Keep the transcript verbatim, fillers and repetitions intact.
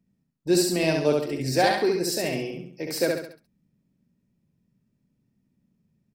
This man looked exactly the same, except